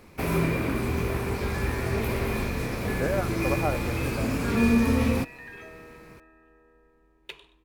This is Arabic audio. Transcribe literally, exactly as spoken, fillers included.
بصراحة